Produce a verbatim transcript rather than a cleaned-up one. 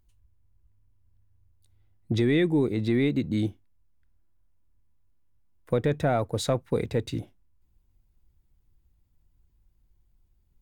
Jewego'o e jewedidi fotata ko sappo e tati.